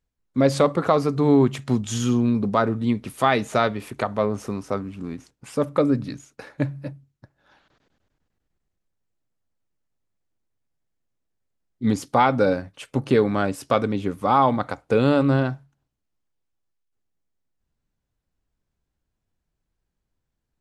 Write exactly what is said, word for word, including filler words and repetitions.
Mas só por causa do, tipo, zoom, do barulhinho que faz, sabe? Ficar balançando o sabre de luz. Só por causa disso. Uma espada, tipo o quê? Uma espada medieval, uma katana.